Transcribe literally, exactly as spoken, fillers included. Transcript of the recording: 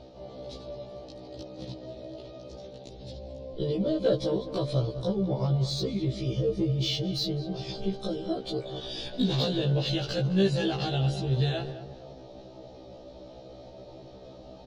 لماذا توقف القوم عن السير في هذه الشمس المحرقة يا ترى؟ لعل الوحي قد نزل على رسول الله.